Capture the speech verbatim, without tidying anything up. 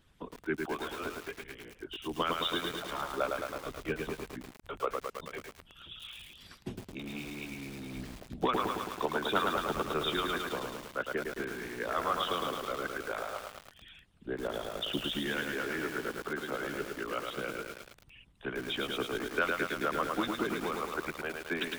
debe poder eh, sumarse a la garantía del patrimonio. Y bueno, comenzaron las conversaciones con la gente de Amazon a través de la, de la subsidiaria de ellos, de la empresa de ellos que va a hacer televisión satelital, que se llama Kuiper, y bueno, efectivamente